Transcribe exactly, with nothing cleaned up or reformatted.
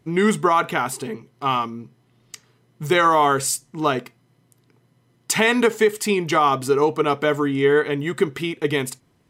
news broadcasting, um, there are like ten to fifteen jobs that open up every year, and you compete against